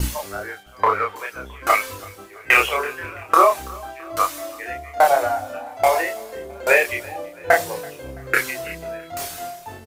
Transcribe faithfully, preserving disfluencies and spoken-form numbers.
por documentación. Pero sobre el blog, quiere que para la abre, a ver, requisito.